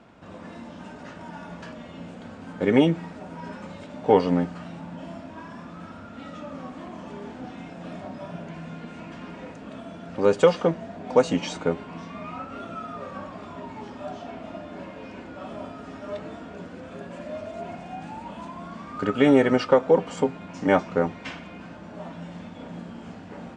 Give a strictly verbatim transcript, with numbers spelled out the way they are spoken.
Ремень кожаный. Застежка классическая. Крепление ремешка к корпусу мягкое.